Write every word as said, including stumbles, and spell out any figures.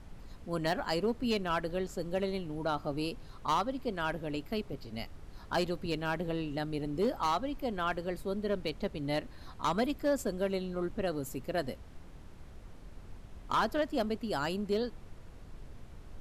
முன்னர் ஐரோப்பிய நாடுகள் செங்கடலின் ஊடாகவே ஆப்பிரிக்க நாடுகளை கைப்பற்றின. ஐரோப்பிய நாடுகளிடமிருந்து ஆப்பிரிக்க நாடுகள் சுதந்திரம் பெற்ற பின்னர் அமெரிக்க செங்கடலினுள் பிரவேசிக்கிறது. ஆயிரத்தி தொள்ளாயிரத்தி ஐம்பத்தி ஐந்தில்